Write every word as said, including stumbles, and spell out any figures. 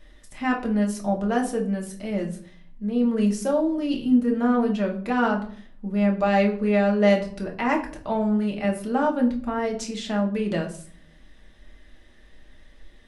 Happiness or blessedness is, namely solely in the knowledge of God, whereby we are led to act only as love and piety shall bid us.